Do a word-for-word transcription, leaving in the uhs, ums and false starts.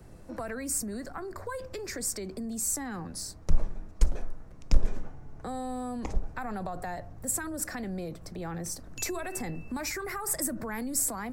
Buttery smooth. I'm quite interested in these sounds. Um, I don't know about that. The sound was kind of mid, to be honest. two out of ten. Mushroom House is a brand new slime